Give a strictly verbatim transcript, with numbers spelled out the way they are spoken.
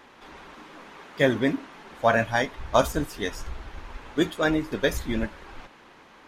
Kelvin, Fahrenheit or Celsius? Which one is the best unit?